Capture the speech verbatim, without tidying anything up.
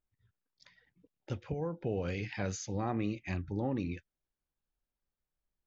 The poor boy has salami and bologna